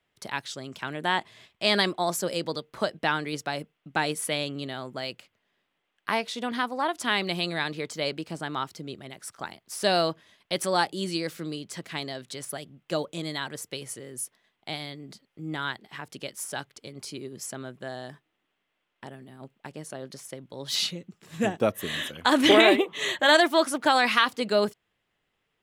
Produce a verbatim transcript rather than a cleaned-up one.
to actually encounter that. And I'm also able to put boundaries by by saying, you know, like, I actually don't have a lot of time to hang around here today because I'm off to meet my next client. So it's a lot easier for me to kind of just like go in and out of spaces and not have to get sucked into some of the, I don't know, I guess I would just say bullshit that, That's the answer. Other, that other folks of color have to go through.